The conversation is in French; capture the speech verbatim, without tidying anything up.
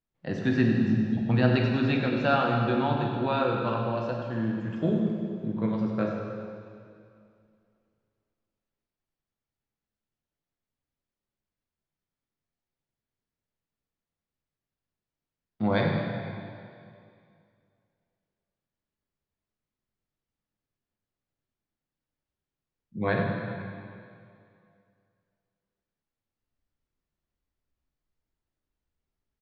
Est-ce que c'est, on vient d'exposer comme ça une demande et toi, euh, par rapport à ça, tu, tu trouves? Ou comment ça se passe? Ouais. Ouais.